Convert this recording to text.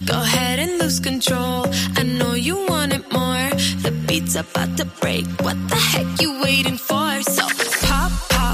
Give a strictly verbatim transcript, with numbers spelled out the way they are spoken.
Go ahead and lose control. I know you want it more. The beat's about to break. What the heck you waiting for? So